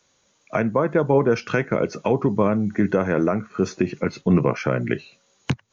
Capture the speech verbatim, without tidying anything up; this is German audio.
Ein Weiterbau der Strecke als Autobahn gilt daher langfristig als unwahrscheinlich.